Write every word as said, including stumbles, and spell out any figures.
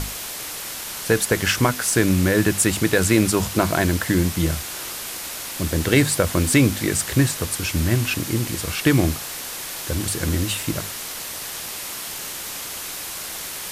Selbst der Geschmackssinn meldet sich mit der Sehnsucht nach einem kühlen Bier. Und wenn Drews davon singt, wie es knistert zwischen Menschen in dieser Stimmung, dann muss er mir nicht viel.